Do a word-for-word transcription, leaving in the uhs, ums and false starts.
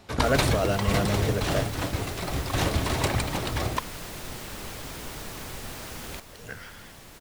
अलग स्वाद आने वाला मुझे लगता है।